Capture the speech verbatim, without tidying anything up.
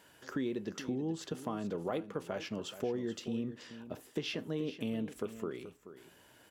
created the tools to find the right professionals for your team efficiently and for free.